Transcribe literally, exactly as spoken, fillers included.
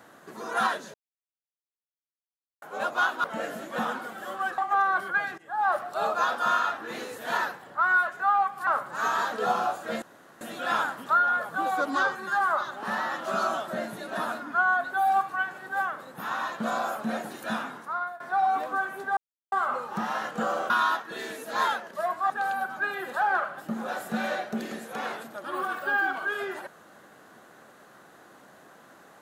Courage! Obama president! Obama please help! Adolf! Adolf president! Adolf president! Adolf president! Adolf president! Adolf president! Obama please help! Obama please help! U S A please help! U S A please help!